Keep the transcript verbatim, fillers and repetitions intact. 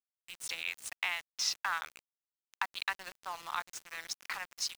these days. And um, at the end of the film, obviously there's kind of this